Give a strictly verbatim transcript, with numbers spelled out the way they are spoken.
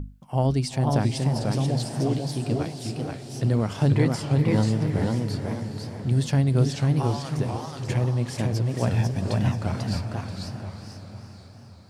all these transactions, it was almost forty gigabytes, gigabytes. And there were hundreds, hundreds, millions of millions of records. He was trying to go, trying to go, to try to make sense of what happened to Nalgos.